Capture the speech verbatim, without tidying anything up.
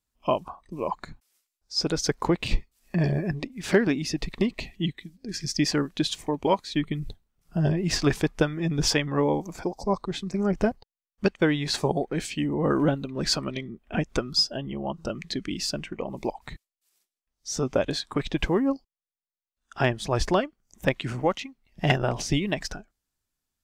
of the block. So that's a quick uh, and fairly easy technique. You can, since these are just four blocks, you can uh, easily fit them in the same row of a fill clock or something like that. But very useful if you are randomly summoning items and you want them to be centered on a block. So that is a quick tutorial. I am Sliced Lime, thank you for watching, and I'll see you next time.